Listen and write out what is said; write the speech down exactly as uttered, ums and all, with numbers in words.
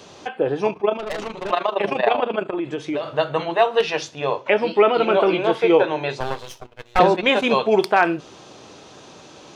És un problema de, és un problema de, és un problema de mentalització. De, de, de model de gestió. És un problema I, de mentalització. I no, i no afecta només a les escombraries. El més important